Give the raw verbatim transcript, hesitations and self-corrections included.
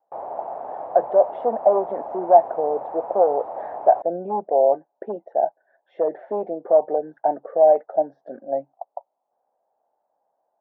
Adoption agency records report that the newborn, Peter, showed feeding problems and cried constantly.